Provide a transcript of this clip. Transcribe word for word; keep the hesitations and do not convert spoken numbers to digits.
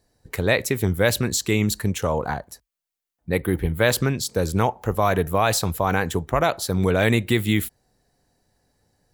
the Collective Investment Schemes Control Act. Nedgroup Investments does not provide advice on financial products and will only give you